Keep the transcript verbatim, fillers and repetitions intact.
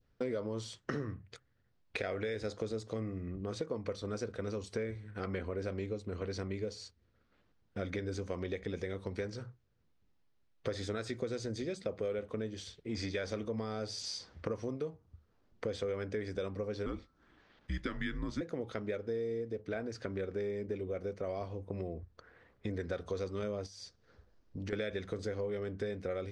digamos, que hable de esas cosas con, no sé, con personas cercanas a usted, a mejores amigos, mejores amigas, alguien de su familia que le tenga confianza. Pues si son así cosas sencillas, la puedo hablar con ellos. Y si ya es algo más profundo, pues obviamente visitar a un profesional. Y también, no sé, como cambiar de, de planes, cambiar de, de lugar de trabajo, como intentar cosas nuevas. Yo le daría el consejo, obviamente, de entrar al